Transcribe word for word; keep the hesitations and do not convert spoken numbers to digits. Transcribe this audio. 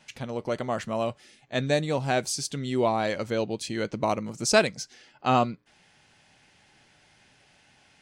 kind of look like a marshmallow. And then you'll have system U I available to you at the bottom of the settings. Um,